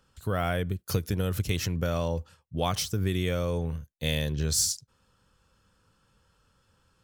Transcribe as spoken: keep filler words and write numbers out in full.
subscribe, click the notification bell, watch the video, and just